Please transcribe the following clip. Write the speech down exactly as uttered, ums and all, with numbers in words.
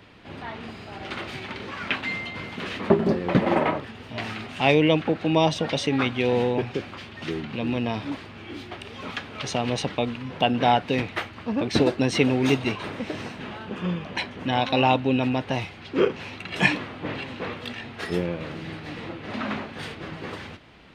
Ayaw lang po pumasok kasi medyo alam mo na, kasama sa pagtanda to eh, pagsuot ng sinulid eh, nakakalabo ng mata eh. Yeah.